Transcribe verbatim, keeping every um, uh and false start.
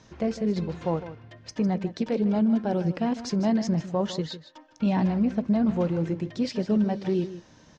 τέσσερις μποφόρ. Στην Αττική περιμένουμε παροδικά αυξημένες νεφώσεις. Οι άνεμοι θα πνέουν βορειοδυτική σχεδόν μέτρη.